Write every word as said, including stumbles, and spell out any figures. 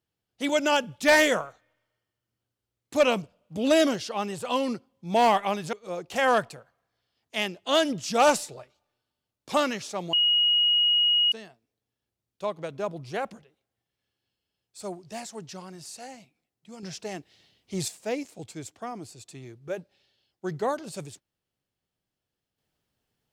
He would not dare put a blemish on his own mark, on his uh, character, and unjustly punish someone for sin. Talk about double jeopardy. So that's what John is saying. Do you understand? He's faithful to his promises to you, but regardless of his